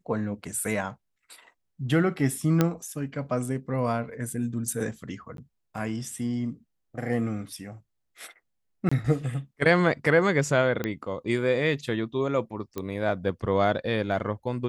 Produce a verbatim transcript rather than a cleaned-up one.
con lo que sea. Yo lo que sí no soy capaz de probar es el dulce de frijol. Ahí sí renuncio. Créeme, créeme que sabe rico. Y de hecho, yo tuve la oportunidad de probar el arroz con